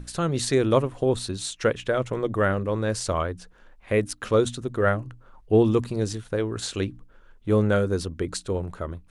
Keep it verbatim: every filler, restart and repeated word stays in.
Next time you see a lot of horses stretched out on the ground on their sides, heads close to the ground, all looking as if they were asleep, you'll know there's a big storm coming.